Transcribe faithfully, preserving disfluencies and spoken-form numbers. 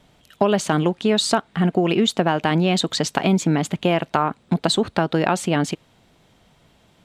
Ollessaan lukiossa hän kuuli ystävältään Jeesuksesta ensimmäistä kertaa, mutta suhtautui asiaan